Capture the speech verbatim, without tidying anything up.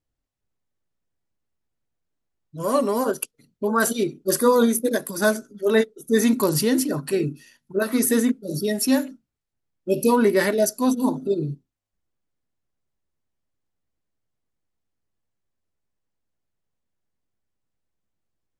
No, no, es que, ¿cómo así? Es que vos dijiste las cosas, vos le dijiste sin conciencia, ¿o qué? ¿Vos las dijiste sin conciencia? ¿No te obligas a hacer las cosas, o qué?